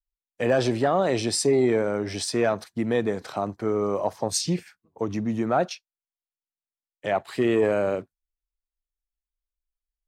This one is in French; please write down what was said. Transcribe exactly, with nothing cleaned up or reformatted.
Et là, je viens et j'essaie, euh, j'essaie entre guillemets, d'être un peu offensif au début du match. Et après, euh,